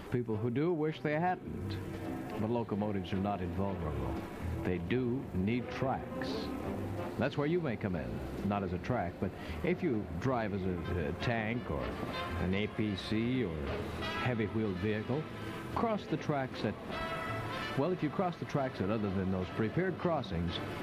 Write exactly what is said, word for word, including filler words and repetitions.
People who do wish they hadn't. But locomotives are not invulnerable. They do need tracks. That's where you may come in, not as a track, but if you drive as a, a tank or an A P C or heavy-wheeled vehicle, cross the tracks at, well, if you cross the tracks at other than those prepared crossings,